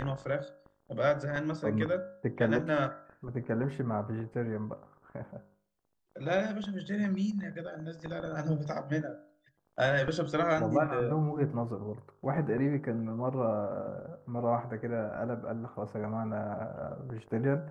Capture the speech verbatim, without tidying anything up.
نوع فراخ، ابقى قاعد زهقان مثلا طب ما كده. يعني تتكلمش احنا، ما تتكلمش مع فيجيتيريان بقى. لا لا يا باشا، مش داري مين يا جدع الناس دي، لا لا انا بتعب منها. انا يا باشا بصراحه عندي والله انا ال... عندهم وجهة نظر برضه. واحد قريبي كان مرة مرة واحدة كده قلب قال لي خلاص يا جماعة انا فيجيتيريان.